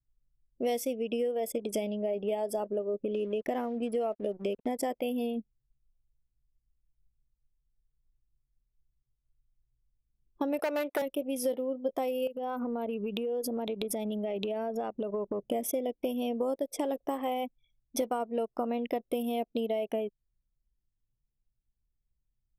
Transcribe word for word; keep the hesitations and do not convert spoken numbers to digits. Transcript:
वैसे वीडियो वैसे designing ideas आप लोगों के लिए लेकर आऊँगी जो आप लोग देखना चाहते हैं। हमें कमेंट करके भी ज़रूर बताइएगा हमारी वीडियोस, हमारे डिज़ाइनिंग आइडियाज़ आप लोगों को कैसे लगते हैं। बहुत अच्छा लगता है जब आप लोग कमेंट करते हैं, अपनी राय का